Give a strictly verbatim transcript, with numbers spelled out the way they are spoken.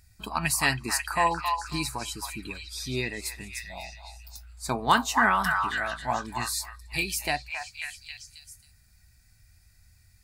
To understand this code, please watch this video here that explains it all. So once you're on here, well, you just paste that